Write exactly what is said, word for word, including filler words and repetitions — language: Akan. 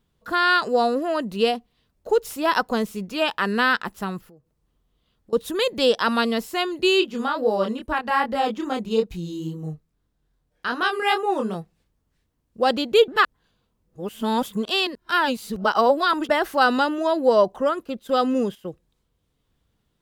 kaa wɔn ho deɛ ko tia akwansideɛ anaa atamfo. Wɔtumi de amanyɔsɛm di dwuma wɔ nnipa daadaa dwumadie pii mu. Amammerɛ mu no, wɔde di ba wosɔn in ice ba ɔwɔ bɛfo amamuo wɔ kuro nketewa mu so.